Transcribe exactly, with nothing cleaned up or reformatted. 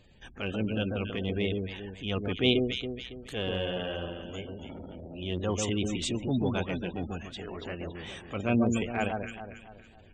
per exemple, entre el P N B i el P P, que deu ser difícil convocar aquesta conferència. Per tant, ara